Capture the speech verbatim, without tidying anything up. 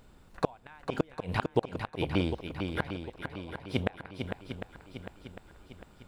ก่อนหน้านี้ก็ยังเห็นทักตัวทักดีดีดีดีดีคิดแบบคิดแบบคิดแบบคิดแบบคิดแบบคิดแบบคิด